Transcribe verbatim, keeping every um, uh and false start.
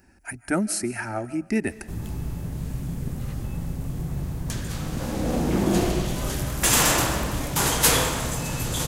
I don't see how he did it.